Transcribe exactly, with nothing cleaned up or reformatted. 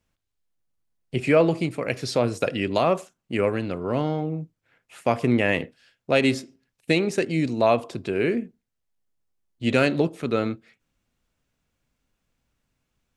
If you are looking for exercises that you love, you are in the wrong fucking game. Ladies, things that you love to do, you don't look for them